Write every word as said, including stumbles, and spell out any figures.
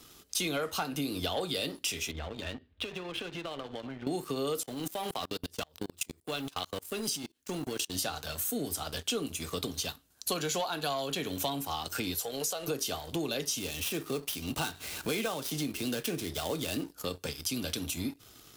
进而判定谣言只是谣言。这就涉及到了我们如何从方法论的角度去观察和分析中国时下的复杂的政局和动向。作者说，按照这种方法，可以从三个角度来检视和评判围绕习近平的政治谣言和北京的政局。